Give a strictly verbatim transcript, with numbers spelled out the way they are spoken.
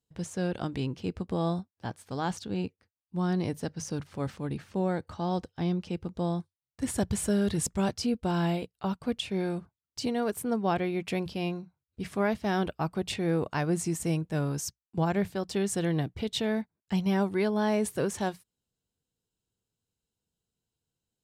episode on being capable. That's the last week one. It's episode four forty-four called I Am Capable. This episode is brought to you by AquaTrue. Do you know what's in the water you're drinking? Before I found AquaTrue, I was using those water filters that are in a pitcher. I now realize those have